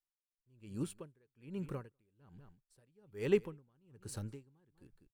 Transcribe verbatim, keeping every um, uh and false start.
நீங்க யூஸ் பண்ற cleaning product எல்லாம் சரியா வேலை பண்ணுமான்னு எனக்கு சந்தேகமா இருக்கு.